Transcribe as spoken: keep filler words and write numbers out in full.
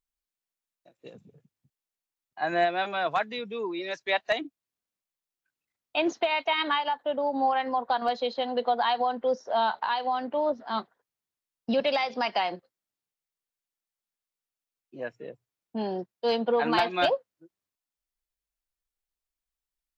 Yes, yes, yes. And uh, ma'am, uh, what do you do in your spare time? In spare time, I love to do more and more conversation because I want to uh, I want to uh, utilize my time. Yes, yes. Hmm. To improve And my ma'am, uh, skill.